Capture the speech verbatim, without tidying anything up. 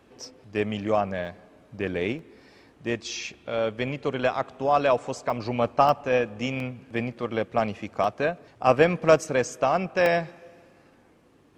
de milioane de lei. Deci veniturile actuale au fost cam jumătate din veniturile planificate. Avem plăți restante